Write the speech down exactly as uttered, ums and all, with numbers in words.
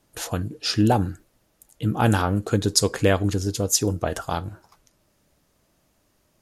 von Schlamm im Anhang könnte zur Klärung der Situation beitragen.